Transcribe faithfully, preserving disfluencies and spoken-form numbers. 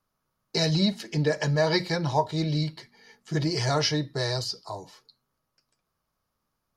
Er lief in der American Hockey League für die Hershey Bears auf.